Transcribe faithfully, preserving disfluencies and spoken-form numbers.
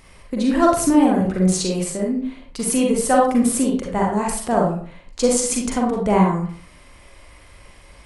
Could you help smiling, Prince Jason, to see the self-conceit of that last fellow, just as he tumbled down?